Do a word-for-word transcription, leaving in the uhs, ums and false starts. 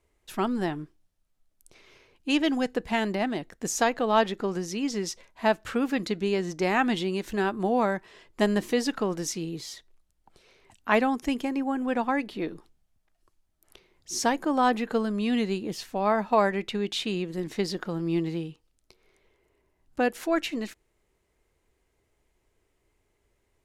from them. Even with the pandemic, the psychological diseases have proven to be as damaging, if not more, than the physical disease. I don't think anyone would argue. Psychological immunity is far harder to achieve than physical immunity. But fortunate